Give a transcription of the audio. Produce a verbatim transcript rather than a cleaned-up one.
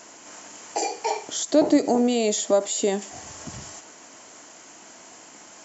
что ты умеешь вообще